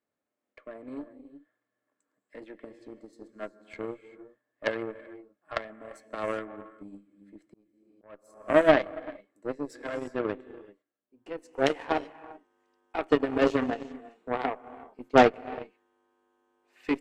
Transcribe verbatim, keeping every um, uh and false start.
twenty. As you can see, this is not true. Every R M S power would be fifty watts. Alright, this is how you do it. It gets quite hot after the measurement. Wow, it's like